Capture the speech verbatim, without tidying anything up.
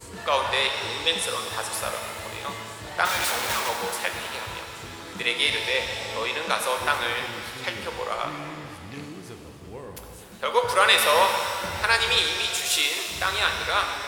가운데 용맹스러운 다섯 사람은 뭐예요? 땅을 정탐하고 살피게 하며 그들에게 이르되 너희는 가서 땅을 살펴보라. 결국 불안해서 하나님이 이미 주신 땅이 아니라